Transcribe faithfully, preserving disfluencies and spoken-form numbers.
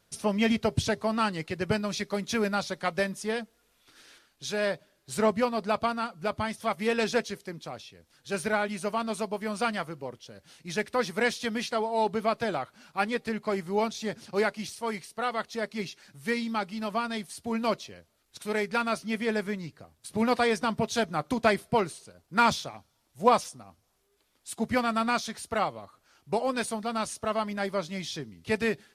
mieli to przekonanie, kiedy będą się kończyły nasze kadencje, że zrobiono dla Pana, dla Państwa wiele rzeczy w tym czasie, że zrealizowano zobowiązania wyborcze i że ktoś wreszcie myślał o obywatelach, a nie tylko i wyłącznie o jakichś swoich sprawach czy jakiejś wyimaginowanej wspólnocie, z której dla nas niewiele wynika. Wspólnota jest nam potrzebna tutaj w Polsce, nasza, własna, skupiona na naszych sprawach, bo one są dla nas sprawami najważniejszymi. Kiedy